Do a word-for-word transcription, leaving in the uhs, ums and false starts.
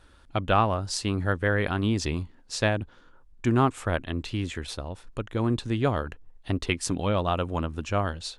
Abdallah, seeing her very uneasy, said, "Do not fret and tease yourself, but go into the yard, and take some oil out of one of the jars.